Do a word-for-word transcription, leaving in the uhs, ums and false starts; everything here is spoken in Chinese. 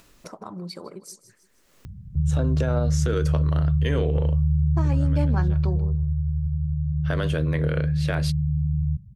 到目前为止。参加社团嘛，因为我大一应该蛮多的，还蛮喜欢那个下棋。